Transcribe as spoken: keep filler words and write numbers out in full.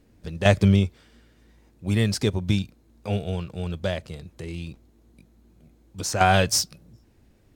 appendectomy. We didn't skip a beat on, on, on the back end. They, besides